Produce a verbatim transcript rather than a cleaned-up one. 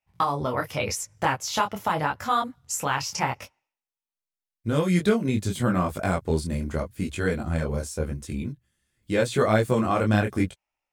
all lowercase. That's shopify.com slash tech. No, you don't need to turn off Apple's name drop feature in i O S seventeen. Yes, your iPhone automatically